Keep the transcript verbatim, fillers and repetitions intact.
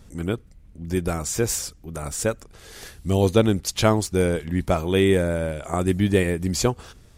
minutes, ou des dans six ou dans sept. Mais on se donne une petite chance de lui parler euh, en début d'émission.